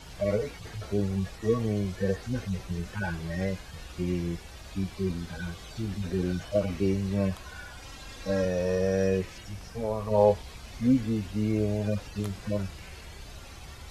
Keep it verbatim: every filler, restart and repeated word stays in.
è funzione interessante in Italia, eh, che tipo al sud della Sardegna eh, ci sono figli di una